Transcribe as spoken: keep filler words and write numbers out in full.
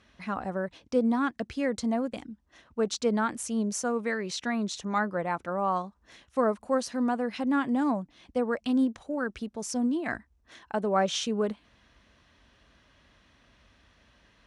however, did not appear to know them, which did not seem so very strange to Margaret after all, for of course her mother had not known there were any poor people so near, otherwise she would